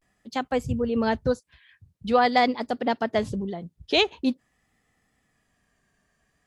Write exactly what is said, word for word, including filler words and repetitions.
capai seribu lima ratus jualan atau pendapatan sebulan. Okay.